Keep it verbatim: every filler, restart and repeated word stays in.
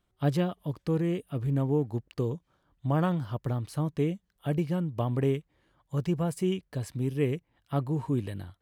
ᱟᱡᱟᱜ ᱚᱠᱛᱚᱨᱮ, ᱚᱵᱷᱤᱱᱚᱵᱚᱜᱩᱯᱛᱚ ᱢᱟᱲᱟᱝ ᱦᱟᱯᱲᱟᱢ ᱥᱟᱣᱛᱮ ᱟᱹᱰᱤᱜᱟᱱ ᱵᱟᱸᱵᱽᱲᱮ ᱚᱫᱷᱤᱵᱟᱥᱤ ᱠᱟᱥᱢᱤᱨ ᱨᱮ ᱟᱹᱜᱩ ᱦᱩᱭ ᱞᱮᱱᱟ ᱾